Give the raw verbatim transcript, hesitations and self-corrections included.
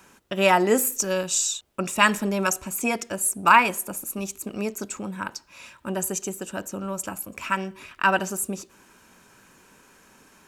realistisch und fern von dem, was passiert ist, weiß, dass es nichts mit mir zu tun hat und dass ich die Situation loslassen kann, aber dass es mich